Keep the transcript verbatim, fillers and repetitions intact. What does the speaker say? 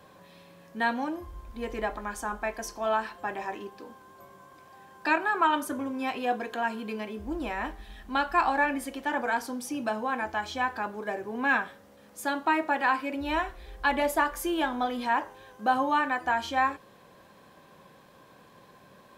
Namun, dia tidak pernah sampai ke sekolah pada hari itu. Karena malam sebelumnya ia berkelahi dengan ibunya, maka orang di sekitar berasumsi bahwa Natasha kabur dari rumah. Sampai pada akhirnya ada saksi yang melihat bahwa Natasha